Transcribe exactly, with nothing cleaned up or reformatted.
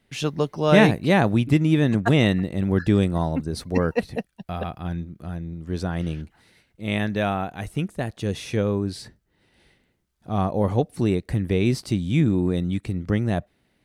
should look like. Yeah, yeah. We didn't even win, and we're doing all of this work uh, on on resigning, and uh, I think that just shows, uh, or hopefully it conveys to you, and you can bring that